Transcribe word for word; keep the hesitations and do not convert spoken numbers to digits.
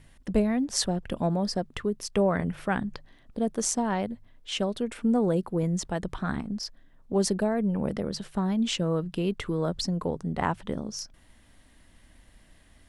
The Baron swept almost up to its door in front, but at the side, sheltered from the lake winds by the pines, was a garden where there was a fine show of gay tulips and golden daffodils.